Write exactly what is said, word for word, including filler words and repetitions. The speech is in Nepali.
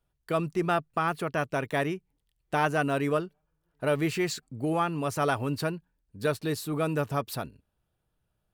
कम्तीमा पाँचवटा तरकारी, ताजा नरिवल र विशेष गोआन मसला हुन्छन् जसले सुगन्ध थप्छन्।